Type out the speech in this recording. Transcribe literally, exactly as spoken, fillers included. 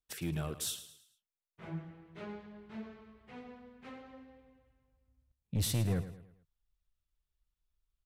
few notes. You see, they're